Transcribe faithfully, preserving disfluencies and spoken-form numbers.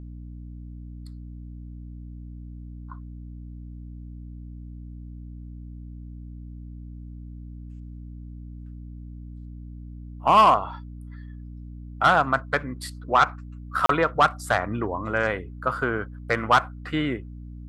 อ๋อเออมันเป็นวัดเขาเรียกวัดแสนหลวงเลยก็คือเป็นวัดที่